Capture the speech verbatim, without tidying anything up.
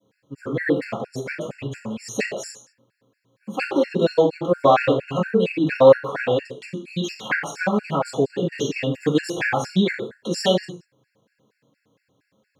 for milligrams by twenty twenty-six. The funding bill will provide a one hundred eighty dollars credit to each tax-filing household in Michigan for this past year, extending